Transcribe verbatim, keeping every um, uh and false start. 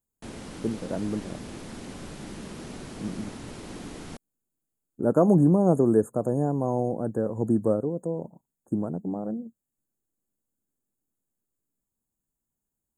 Beneran beneran. Mm-mm. Lah kamu gimana tuh Liv? Katanya mau ada hobi baru atau gimana kemarin?